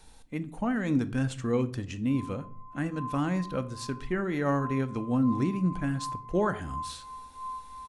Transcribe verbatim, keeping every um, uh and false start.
Inquiring the best road to Geneva, I am advised of the superiority of the one leading past the poorhouse.